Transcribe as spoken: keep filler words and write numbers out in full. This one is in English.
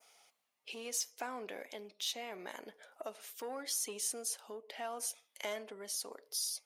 He is founder and chairman of Four Seasons Hotels and Resorts.